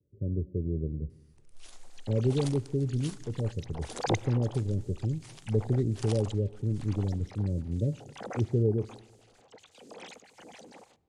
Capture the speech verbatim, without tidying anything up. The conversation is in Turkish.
Kendi seviyelerinde. A B D endeksleri otel kapıdır. doksan altı Bankası'nın batılı ülkelerce yaptırım uygulanmasının ardından ülkelerde